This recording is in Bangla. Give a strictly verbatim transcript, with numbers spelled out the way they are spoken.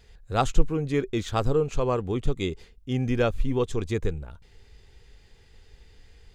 রাষ্ট্রপুঞ্জের এই সাধারণ সভার বৈঠকে ইন্দিরা ফি বছর যেতেন না